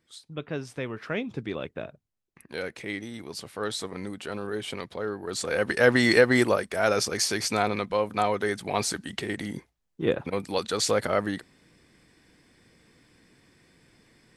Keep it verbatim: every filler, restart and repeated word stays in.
because they were trained to be like that. Yeah, K D was the first of a new generation of player where it's like every every every like guy that's like six nine and above nowadays wants to be K D. Yeah. You know, just like how every